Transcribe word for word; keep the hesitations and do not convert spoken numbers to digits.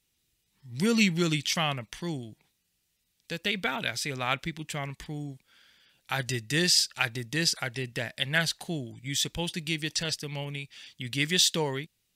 really, really trying to prove that they about it. I see a lot of people trying to prove, I did this, I did this, I did that. And that's cool. You're supposed to give your testimony. You give your story.